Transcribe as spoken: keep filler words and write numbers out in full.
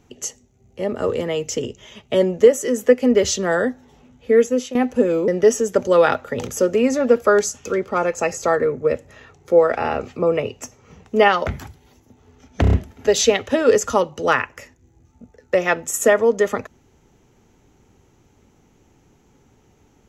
M O N A T. And this is the conditioner. Here's the shampoo. And this is the blowout cream. So these are the first three products I started with for uh, Monat. Now, the shampoo is called Black. They have several different